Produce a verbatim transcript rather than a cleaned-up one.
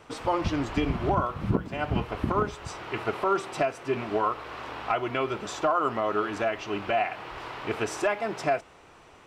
those functions didn't work, for example, if the first if the first test didn't work, I would know that the starter motor is actually bad. If the second test